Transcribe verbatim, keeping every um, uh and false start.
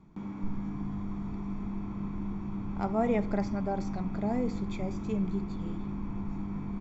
авария в краснодарском крае с участием детей